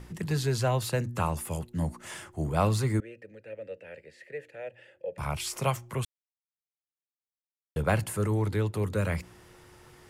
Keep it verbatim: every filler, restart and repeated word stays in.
Deden ze zelfs zijn taalfout nog, hoewel ze geweten moet hebben dat haar geschrift haar op haar strafproces werd veroordeeld door de rechter.